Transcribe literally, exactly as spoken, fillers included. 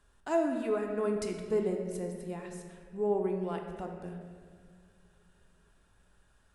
"Oh, you anointed villain," says the ass, roaring like thunder.